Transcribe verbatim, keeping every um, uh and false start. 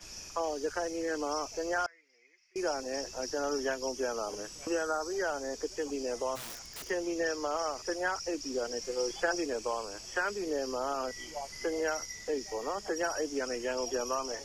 哦，ရခိုင်ပြည်နယ်မှာတညပြီးတာနဲ့ကျွန်တော်တို့ရန်ကုန်ပြန်လာမယ်ပြန်လာပြီးတာနဲ့ကချင်ပြည်နယ်သွားကချင်ပြည်နယ်မှာတညအိပ်ပြီးတာနဲ့ကျွန်တော်ရှမ်းပြည်နယ်သွားမယ်ရှမ်းပြည်နယ်မှာတညအိပ်ပေါ့နော်တညအိပ်ပြီးတာနဲ့ရန်ကုန်ပြန်သွားမယ်